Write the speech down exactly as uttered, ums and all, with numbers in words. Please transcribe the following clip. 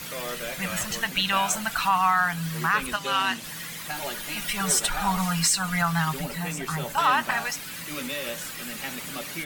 We listen to the Beatles in the car and laughed a lot. It feels totally surreal now because I thought I was doing this and then having to come up here.